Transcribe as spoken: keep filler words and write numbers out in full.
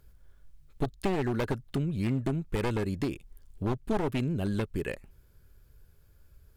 புத்தேளுலகத்தும் ஈண்டும் பெறலரிதே ஒப்புரவின் நல்ல பிற.